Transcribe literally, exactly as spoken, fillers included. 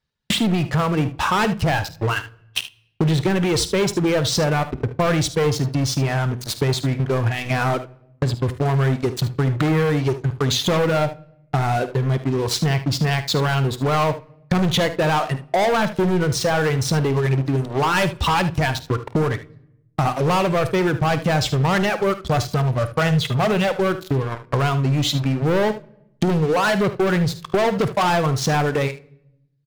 T V Comedy Podcast Lounge, which is going to be a space that we have set up at the party space at D C M. It's a space where you can go hang out as a performer. You get some free beer, you get some free soda. Uh, there might be little snacky snacks around as well. Come and check that out. And all afternoon on Saturday and Sunday, we're going to be doing live podcast recording. Uh, a lot of our favorite podcasts from our network, plus some of our friends from other networks who are around the U C B world, doing live recordings twelve to five on Saturday,